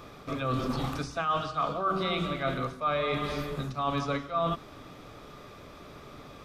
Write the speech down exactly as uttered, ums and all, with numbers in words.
you know, the, the sound is not working, and I got into a fight, and Tommy's like, oh,